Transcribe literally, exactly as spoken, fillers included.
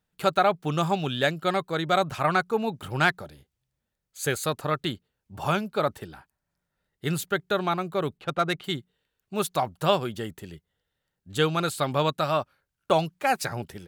ଦକ୍ଷତାର ପୁନଃମୂଲ୍ୟାଙ୍କନ କରିବାର ଧାରଣାକୁ ମୁଁ ଘୃଣା କରେ। ଶେଷ ଥରଟି ଭୟଙ୍କର ଥିଲା। ଇନ୍‌ସ୍ପେକ୍ଟରମାନଙ୍କ ରୁକ୍ଷତା ଦେଖି ମୁଁ ସ୍ତବ୍ଧ ହୋଇଯାଇଥିଲି, ଯେଉଁମାନେ ସମ୍ଭବତଃ ଟଙ୍କା ଚାହୁଁଥିଲେ।